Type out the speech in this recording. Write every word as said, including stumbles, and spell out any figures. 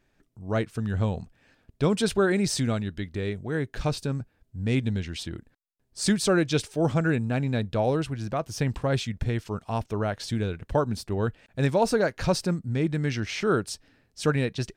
right from your home. Don't just wear any suit on your big day. Wear a custom made-to-measure suit. Suits start at just four hundred ninety-nine dollars, which is about the same price you'd pay for an off-the-rack suit at a department store. And they've also got custom made-to-measure shirts starting at just